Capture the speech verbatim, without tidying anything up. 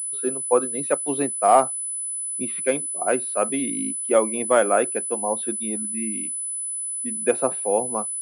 você não pode nem se aposentar e ficar em paz, sabe? E que alguém vai lá e quer tomar o seu dinheiro de, de dessa forma.